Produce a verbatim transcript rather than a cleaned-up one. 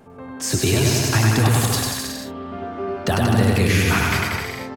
Zuerst ein Duft, dann der Geschmack.